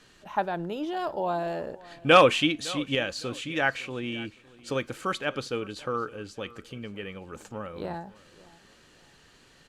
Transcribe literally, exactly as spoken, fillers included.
have amnesia or no she she yeah so she actually so like the first episode is her as like the kingdom getting overthrown, yeah